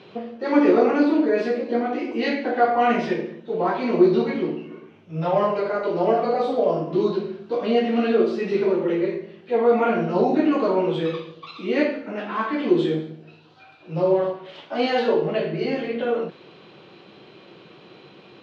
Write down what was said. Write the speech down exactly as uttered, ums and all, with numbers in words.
તેમાંથી હવે મને શું કહે છે કે તેમાંથી એક ટકા પાણી છે તો બાકીનું વધ્યું કેટલું નવ્વાણું ટકા તો નવ્વાણું ટકા શું હોવાનું દૂધ તો અહીંયાથી મને જો સીધી ખબર પડી ગઈ કે હવે મારે નવું કેટલું કરવાનું છે એક અને આ કેટલું છે નવ્વાણું અહીંયા જો મને બે લીટર